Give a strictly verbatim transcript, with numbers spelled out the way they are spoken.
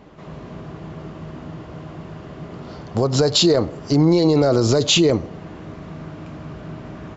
Вот зачем? И мне не надо. Зачем?